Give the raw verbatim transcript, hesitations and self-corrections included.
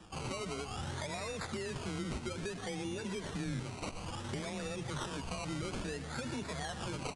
However, allowing schools to be subject to religious views, the only emphasis on most things, couldn't happen.